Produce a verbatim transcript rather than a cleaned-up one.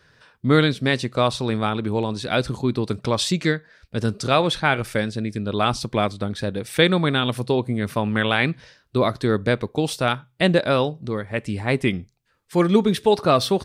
Merlin's Magic Castle in Walibi Holland is uitgegroeid tot een klassieker met een trouwe schare fans en niet in de laatste plaats dankzij de fenomenale vertolkingen van Merlijn door acteur Beppe Costa en de uil door Hetty Heiting. Voor de Loopings podcast zocht